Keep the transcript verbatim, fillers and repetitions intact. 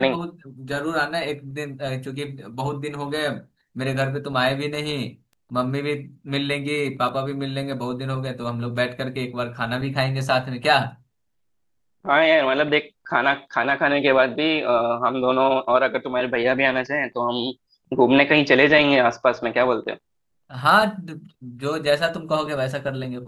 नहीं। बहुत जरूर आना एक दिन, अ, क्योंकि बहुत दिन हो गए मेरे घर पे तुम आए भी नहीं। मम्मी भी मिल लेंगी, पापा भी मिल लेंगे, बहुत दिन हो गए, तो हम लोग बैठ करके एक बार खाना भी खाएंगे साथ में, क्या? हाँ यार, मतलब देख, खाना खाना खाने के बाद भी अ, हम दोनों, और अगर तुम्हारे भैया भी आना चाहें तो हम घूमने कहीं चले जाएंगे आसपास में, क्या बोलते हो? हाँ, जो जैसा तुम कहोगे वैसा कर लेंगे।